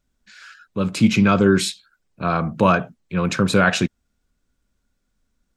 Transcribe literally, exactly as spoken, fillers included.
love teaching others. Um, but, you know, in terms of actually